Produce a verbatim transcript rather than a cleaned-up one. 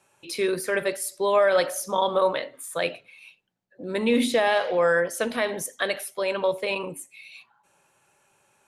to sort of explore like small moments, like minutia or sometimes unexplainable things.